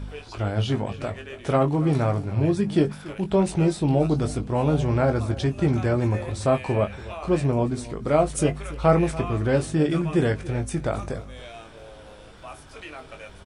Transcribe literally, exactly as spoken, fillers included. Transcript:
kraja života. Tragovi narodne muzike u tom smislu mogu da se pronađu u najrazličitijim delima Korsakova kroz melodijske obrazce, harmonske progresije ili direktne citate.